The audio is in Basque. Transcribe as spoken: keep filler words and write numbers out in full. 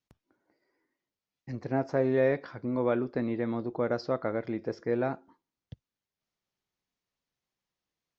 Entrenatzaileek jakingo balute nire moduko arazoak ager litezkeela...